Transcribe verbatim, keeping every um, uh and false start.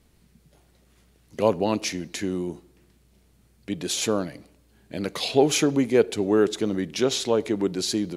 God wants you to be discerning. And the closer we get to where it's going to be just like it would deceive the